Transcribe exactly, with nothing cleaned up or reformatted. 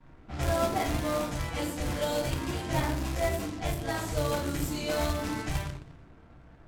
Probemos el centro de inmigrantes, es la solución.